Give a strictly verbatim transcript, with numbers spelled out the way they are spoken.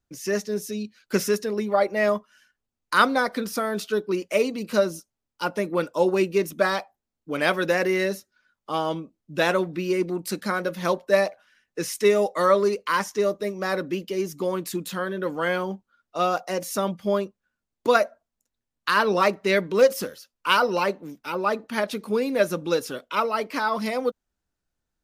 consistency consistently right now. I'm not concerned strictly, A, because I think when Oweh gets back, whenever that is, um, that'll be able to kind of help that. It's still early. I still think Madubuike is going to turn it around uh, at some point, but I like their blitzers. I like I like Patrick Queen as a blitzer. I like Kyle Hamilton